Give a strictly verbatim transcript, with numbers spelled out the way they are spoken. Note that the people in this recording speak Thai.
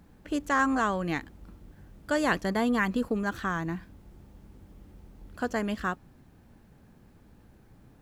พี่จ้างเราเนี่ยก็อยากจะได้งานที่คุ้มราคานะเข้าใจไหมครับ